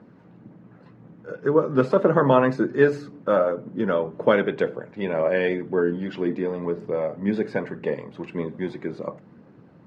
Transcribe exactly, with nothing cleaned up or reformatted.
The stuff in harmonics is, uh, you know, quite a bit different. You know, A, we're usually dealing with uh, music-centric games, which means music is up